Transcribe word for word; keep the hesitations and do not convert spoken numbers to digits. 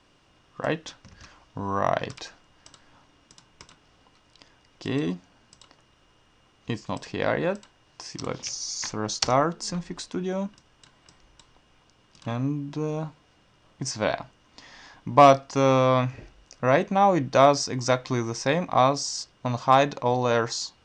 right? Right. Okay. It's not here yet. See, let's restart Synfig Studio. And uh, it's there. But uh, right now it does exactly the same as on hide all layers